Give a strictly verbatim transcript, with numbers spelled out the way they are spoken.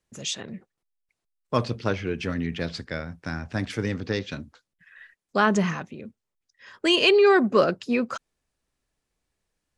position. Well, it's a pleasure to join you, Jessica. Uh, thanks for the invitation. Glad to have you. Lee, in your book, you